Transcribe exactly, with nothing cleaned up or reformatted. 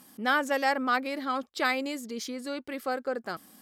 ना जाल्यार मागीर हांव चायनीज डिशीजूय प्रिफर करतां.